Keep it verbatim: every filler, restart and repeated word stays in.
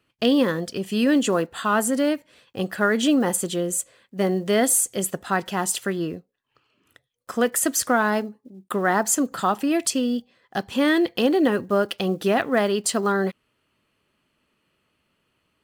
And if you enjoy positive, encouraging messages, then this is the podcast for you. Click subscribe, grab some coffee or tea, a pen and a notebook, and get ready to learn